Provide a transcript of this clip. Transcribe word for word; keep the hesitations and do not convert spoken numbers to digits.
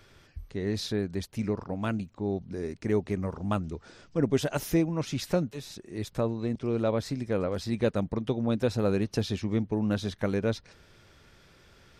que es de estilo románico, eh, creo que normando. Bueno, pues hace unos instantes he estado dentro de la basílica. La basílica, tan pronto como entras a la derecha, se suben por unas escaleras